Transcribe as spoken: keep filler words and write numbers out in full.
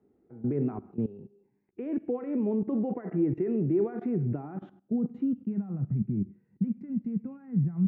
থাকবেন আপনি। এরপরে মন্তব্য পাঠিয়েছেন দেবাশিস দাস কোচি কেরালা থেকে, লিখছেন চেতনায় জাম